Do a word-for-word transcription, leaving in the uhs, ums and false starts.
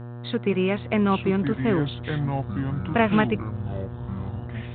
σωτηρίας ενώπιον του Θεού. Πραγματικά